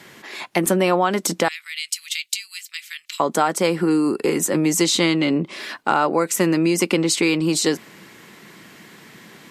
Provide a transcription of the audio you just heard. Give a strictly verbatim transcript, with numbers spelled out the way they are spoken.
And something I wanted to dive right into, which I do with my friend Paul Date, who is a musician and uh, works in the music industry, and he's just